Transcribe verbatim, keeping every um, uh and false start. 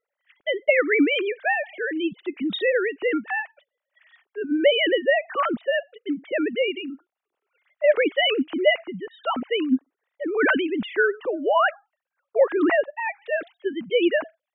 and every manufacturer needs to consider its impact. The man is that concept intimidating. Everything's connected to something, and we're not even sure to what or who has access to the data.